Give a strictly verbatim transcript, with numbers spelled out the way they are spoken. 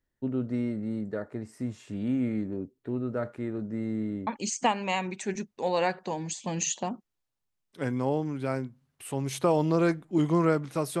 tudo de, de daquele sigilo, tudo daquilo de. Ama istenmeyen bir çocuk olarak doğmuş sonuçta. E ne olmuş yani, sonuçta onlara uygun rehabilitasyon